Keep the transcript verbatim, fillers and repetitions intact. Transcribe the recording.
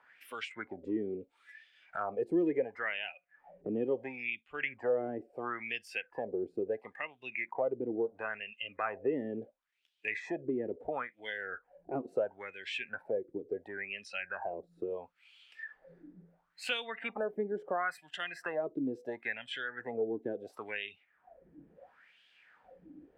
first week of June, um, it's really going to dry out. And it'll be pretty dry through mid-September, so they can probably get quite a bit of work done. And, and by then, they should be at a point where outside weather shouldn't affect what they're doing inside the house. So, so we're keeping our fingers crossed. We're trying to stay optimistic, and I'm sure everything will work out just the way